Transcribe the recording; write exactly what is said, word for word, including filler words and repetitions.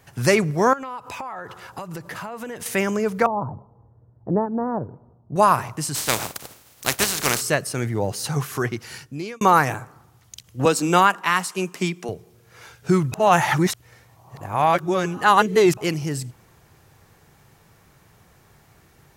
They were not part of the covenant family of God. And that matters. Why? This is so helpful. Like, this is going to set some of you all so free. Nehemiah was not asking people who, boy, we in his